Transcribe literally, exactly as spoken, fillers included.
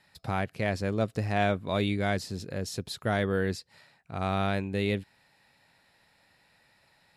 podcast. I'd love to have all you guys as, as subscribers. Uh, and the